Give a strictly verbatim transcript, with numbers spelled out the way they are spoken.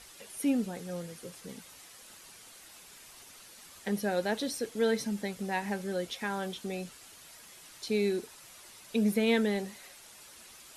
it seems like no one is listening. And so that's just really something that has really challenged me to examine